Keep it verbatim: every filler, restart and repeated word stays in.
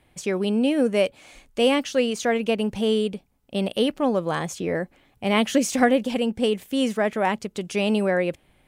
This year, we knew that they actually started getting paid in April of last year and actually started getting paid fees retroactive to January of